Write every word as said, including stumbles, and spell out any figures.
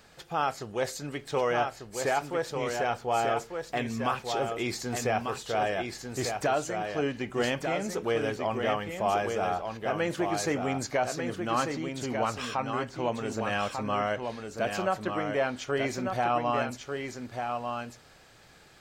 Parts of Western Victoria, of Western Southwest Victoria, New South Wales, Southwest and New South much Wales, of Eastern South Australia. Eastern this South does Australia. include the Grampians, where those ongoing fires are. That means we could see winds gusting of ninety to one hundred kilometres an hour tomorrow. That's enough to bring down trees and power lines.